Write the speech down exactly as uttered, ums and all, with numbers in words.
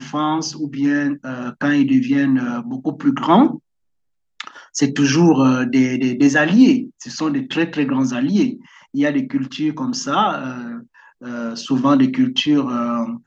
enfance ou bien euh, quand ils deviennent euh, beaucoup plus grands, c'est toujours euh, des, des, des alliés. Ce sont des très, très grands alliés. Il y a des cultures comme ça, euh, euh, souvent des cultures euh,